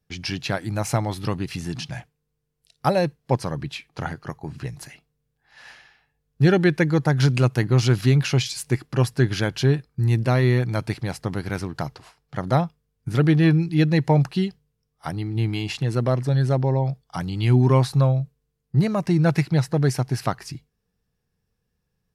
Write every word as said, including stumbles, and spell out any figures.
życia i na samo zdrowie fizyczne. Ale po co robić trochę kroków więcej? Nie robię tego także dlatego, że większość z tych prostych rzeczy nie daje natychmiastowych rezultatów, prawda? Zrobienie jednej pompki, ani mnie mięśnie za bardzo nie zabolą, ani nie urosną. Nie ma tej natychmiastowej satysfakcji.